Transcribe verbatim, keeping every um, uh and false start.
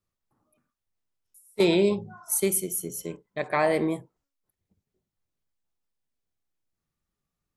Sí, sí, sí, sí, sí, la academia.